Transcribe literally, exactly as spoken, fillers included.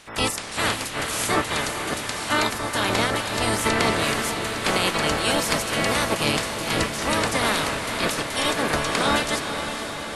is packed with simple, powerful dynamic user menus, enabling users to navigate and drill down into even the largest